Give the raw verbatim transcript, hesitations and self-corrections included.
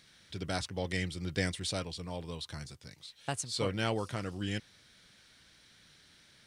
to the basketball games and the dance recitals and all of those kinds of things. That's important. So now we're kind of re